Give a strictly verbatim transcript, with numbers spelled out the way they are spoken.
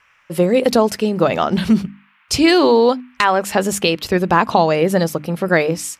Very adult game going on. Two, Alex has escaped through the back hallways and is looking for Grace.